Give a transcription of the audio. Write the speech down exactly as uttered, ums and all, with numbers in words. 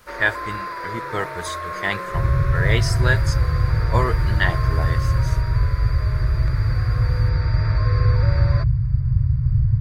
have been repurposed to hang from bracelets or necklaces.